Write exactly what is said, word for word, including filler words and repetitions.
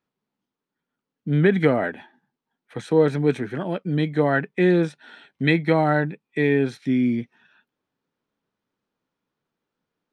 Midgard for Swords and Wizardry. If you don't know what Midgard is, Midgard is the